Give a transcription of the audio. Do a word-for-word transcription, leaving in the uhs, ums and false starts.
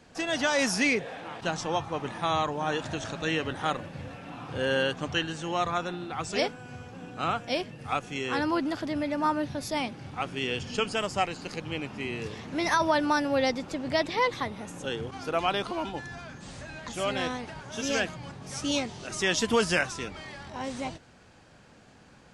سنة جاي تزيد تحسه وقفة بالحار وهاي اختش خطية بالحر. اه تنطي للزوار هذا العصير؟ ايه ها؟ ايه عافية. أنا مود نخدم الإمام الحسين. عافية. كم سنة صار تخدمين أنت؟ من أول ما انولدت بقدها لحد هسه. أيوه. السلام عليكم عمو. شلونك؟ شو اسمك؟ حسين. حسين شو توزع حسين؟ أوزع